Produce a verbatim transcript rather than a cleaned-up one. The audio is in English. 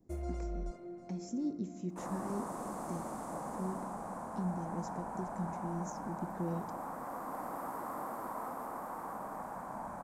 Okay, actually, if you try that food in their respective countries, it would be great.